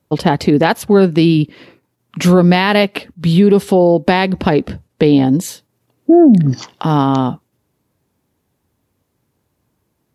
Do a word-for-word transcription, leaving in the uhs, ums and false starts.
tattoo. That's where the dramatic, beautiful bagpipe bands mm. uh,